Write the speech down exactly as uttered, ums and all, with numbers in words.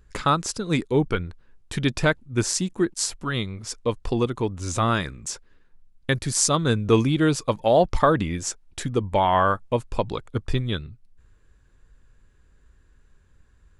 constantly open to detect the secret springs of political designs and to summon the leaders of all parties to the bar of public opinion.